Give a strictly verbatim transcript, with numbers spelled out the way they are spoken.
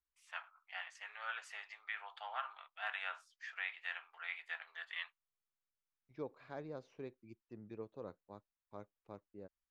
sevmem. Yani senin öyle sevdiğin bir rota var mı? Her yaz şuraya giderim, buraya giderim dediğin. Yok, her yaz sürekli gittiğim bir otorak farklı farklı farklı yer.